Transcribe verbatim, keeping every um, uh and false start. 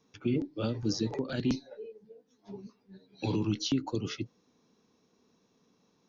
bavuze ko ari uru rukiko rufite